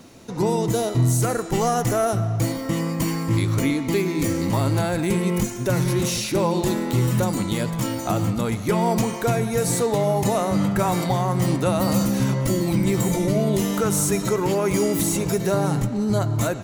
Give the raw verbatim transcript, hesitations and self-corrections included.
Года зарплата, их ряды монолит, даже щелки там нет. Одно емкое слово — команда. У них булка с икрою всегда на обед.